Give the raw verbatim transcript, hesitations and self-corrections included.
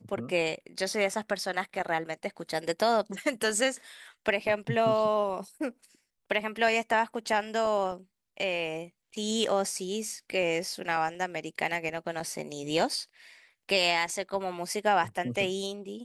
Ujú. porque yo soy de esas personas que realmente escuchan de todo. Entonces, por ejemplo, por ejemplo, hoy estaba escuchando eh, T O Cs, que es una banda americana que no conoce ni Dios, que hace como música bastante indie.